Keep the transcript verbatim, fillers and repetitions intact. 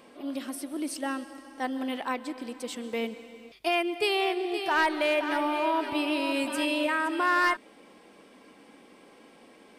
এমনি হাসিবুল ইসলাম তার মনের আর্য কি লিখতে শুনবেন। এন্তিম কালে নবীজি আমার